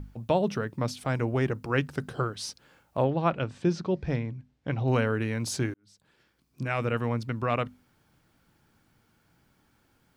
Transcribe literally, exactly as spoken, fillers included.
Baldric must find a way to break the curse. A lot of physical pain and hilarity ensues. Now that everyone's been brought up